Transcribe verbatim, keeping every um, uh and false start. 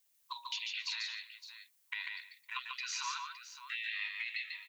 Benim